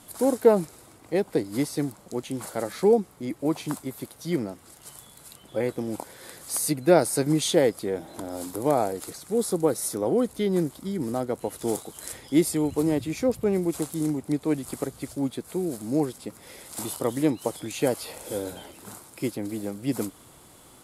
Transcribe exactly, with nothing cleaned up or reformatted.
Шторка — это есмь очень хорошо и очень эффективно. Поэтому всегда совмещайте два этих способа: силовой теннинг и многоповторку. Если вы выполняете еще что-нибудь, какие-нибудь методики практикуете, то можете без проблем подключать к этим видам, видам